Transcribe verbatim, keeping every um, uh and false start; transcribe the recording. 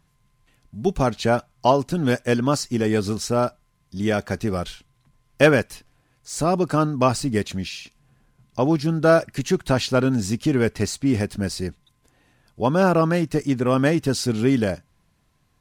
Bu parça altın ve elmas ile yazılsa liyakati var. Evet, sabıkan bahsi geçmiş. Avucunda küçük taşların zikir ve tesbih etmesi. وَمَا رَمَيْتَ اِذْ رَمَيْتَ sırrıyla